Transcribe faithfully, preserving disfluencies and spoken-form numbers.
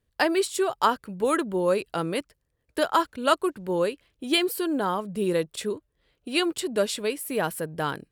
أمِس چھُ اکھ بوٚڑ بوے امیت تہٕ اکھ لۄکُٹ بوے ییٚمۍ سُنٛد ناو دھیرج چھُ یِم چھِ دۄشوے سِیاست دان۔